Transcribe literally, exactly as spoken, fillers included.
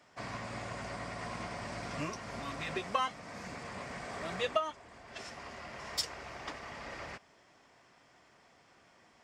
Hmm? Gonna be a big bump. Gonna be a bump.